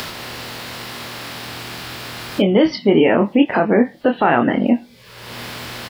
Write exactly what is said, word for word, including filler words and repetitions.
In this video, we cover the File menu.